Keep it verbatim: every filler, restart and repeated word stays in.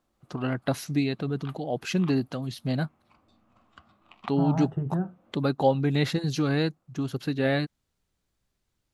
थोड़ा टफ भी है, तो मैं तुमको ऑप्शन दे देता हूँ इसमें ना। हाँ तो हाँ जो ठीक है। तो भाई कॉम्बिनेशन जो है, जो सबसे ज्यादा